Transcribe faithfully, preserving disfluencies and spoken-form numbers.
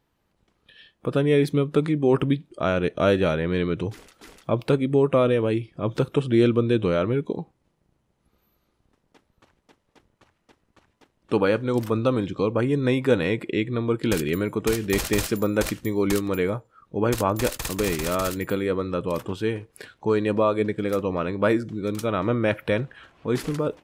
पता नहीं यार इसमें अब तक ही बोट भी आ रहे आए जा रहे हैं मेरे में, तो अब तक ही बोट आ रहे हैं भाई। अब तक तो रियल बंदे दो यार मेरे को। तो भाई अपने को बंदा मिल चुका है। और भाई ये नई गन है, एक एक नंबर की लग रही है मेरे को तो। ये देखते हैं इससे बंदा कितनी गोलियों में मरेगा। ओ भाई भाग गया, अबे यार निकल गया बंदा तो हाथों से। कोई नहीं, अब आगे निकलेगा तो मारेंगे भाई। इस गन का नाम है मैक टेन और इसमें